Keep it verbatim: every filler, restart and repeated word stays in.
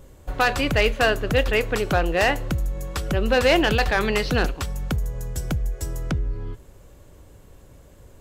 சப்பாத்தி தயிர் சாதத்துக்கு ட்ரை பண்ணி பாருங்க. ரொம்பவே நல்ல காம்பினேஷனா இருக்கும்.